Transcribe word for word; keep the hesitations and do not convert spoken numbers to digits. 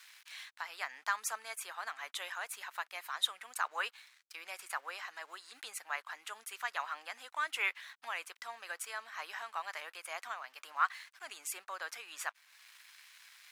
發起人擔心呢一次可能係最後一次合法嘅反送中集會。對於呢一次集會係咪會演變成為群眾自發遊行引起關注，我哋接通美國之音喺香港嘅特約記者湯慧雲嘅電話，通過連線報道七月二十。